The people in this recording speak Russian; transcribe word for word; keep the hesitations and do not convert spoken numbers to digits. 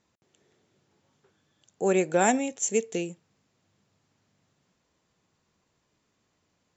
оригами цветы